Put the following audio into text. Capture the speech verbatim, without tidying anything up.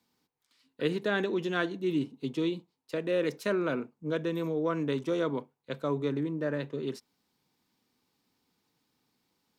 e hitande ujunaji ɗiɗi e joyi caɗele cellal gaddanimo wonde joyabo e kawgel windere to il